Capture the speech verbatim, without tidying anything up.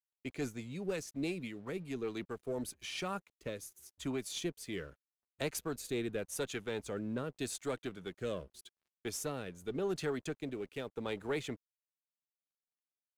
because the U S Navy regularly performs shock tests to its ships here. Experts stated that such events are not destructive to the coast. Besides, the military took into account the migration